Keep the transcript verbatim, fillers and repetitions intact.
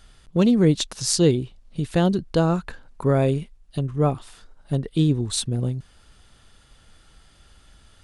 When he reached the sea, he found it dark, grey, and rough, and evil-smelling.